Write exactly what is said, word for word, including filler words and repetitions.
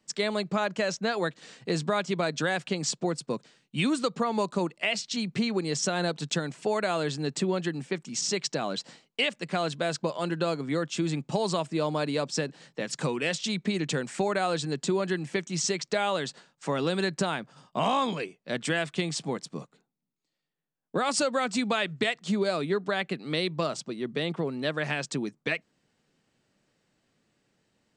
Gambling Podcast Network is brought to you by DraftKings Sportsbook. Use the promo code S G P when you sign up to turn four dollars into two hundred fifty-six dollars. If the college basketball underdog of your choosing pulls off the almighty upset, that's code S G P to turn four dollars into two hundred fifty-six dollars for a limited time only at DraftKings Sportsbook. We're also brought to you by BetQL. Your bracket may bust, but your bankroll never has to with Bet.